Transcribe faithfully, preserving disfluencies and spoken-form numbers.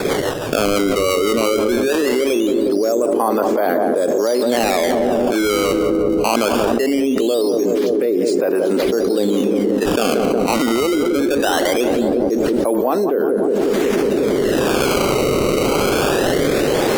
And, uh, you know, they really dwell upon the fact that right now, uh, on a spinning globe in space that is encircling the sun, I'm really thinking about it. It's, it's a wonder